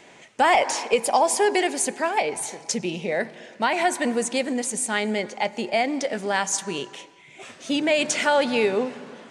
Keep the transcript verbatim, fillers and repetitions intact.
But it's also a bit of a surprise to be here. My husband was given this assignment at the end of last week. He may tell you